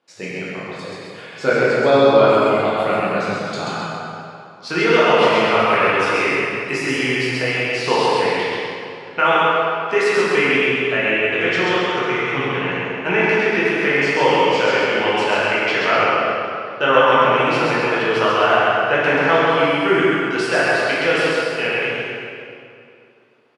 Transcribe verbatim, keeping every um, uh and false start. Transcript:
thinking of properties. So it's well worth the upfront investment of time. So the other option you have available to you is the use to take source change. Now, this could be an individual, it could be a company, and they can do different things for you. So if you want to H M O, there are companies as individuals out there that can help you through the steps, because you know,